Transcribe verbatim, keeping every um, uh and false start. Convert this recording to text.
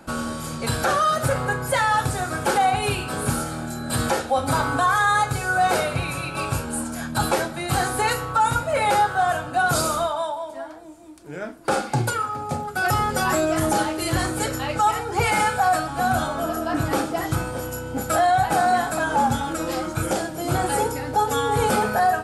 If I took the time to replace what my mind erased, I still feel as if I'm here, but I'm gone. Yeah.